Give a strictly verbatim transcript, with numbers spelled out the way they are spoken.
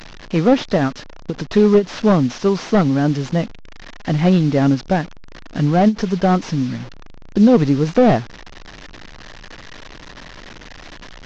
He rushed out, with the two red swans still slung round his neck and hanging down his back, and ran to the dancing room, but nobody was there.